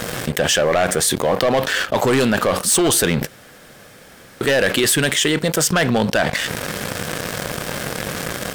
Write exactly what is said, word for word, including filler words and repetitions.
irányításával átvesszük a hatalmat, akkor jönnek a szó szerint. Erre készülnek, és egyébként ezt megmondták.